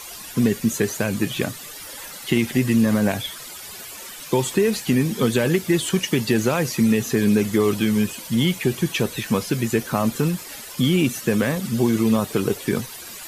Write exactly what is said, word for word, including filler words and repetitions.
metni seslendireceğim. Keyifli dinlemeler. Dostoyevski'nin özellikle Suç ve Ceza isimli eserinde gördüğümüz iyi kötü çatışması bize Kant'ın iyi isteme buyruğunu hatırlatıyor.